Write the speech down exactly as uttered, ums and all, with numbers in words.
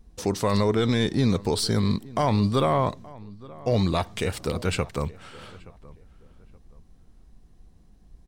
fortfarande, och den är inne på sin andra omlack efter att jag köpte den.